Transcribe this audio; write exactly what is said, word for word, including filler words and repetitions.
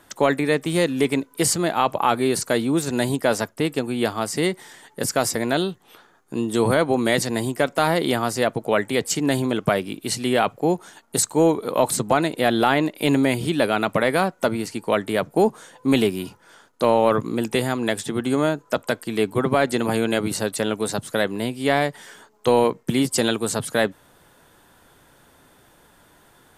Quality रहती है, लेकिन इसमें आप आगे इसका यूज़ नहीं कर सकते क्योंकि यहाँ से इसका सिग्नल जो है वो मैच नहीं करता है, यहाँ से आपको क्वालिटी अच्छी नहीं मिल पाएगी। इसलिए आपको इसको ऑक्स वन या लाइन इन में ही लगाना पड़ेगा, तभी इसकी क्वालिटी आपको मिलेगी। तो और मिलते हैं हम नेक्स्ट वीडियो में, तब तक के लिए गुड बाय। जिन भाइयों ने अभी सर चैनल को सब्सक्राइब नहीं किया है तो प्लीज़ चैनल को सब्सक्राइब